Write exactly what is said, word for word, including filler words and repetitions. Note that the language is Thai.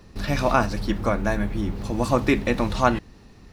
ให้เขาอ่านสคริปต์ก่อนได้ไหมพี่ผมว่าเขาติดไอ้ตรงท่อน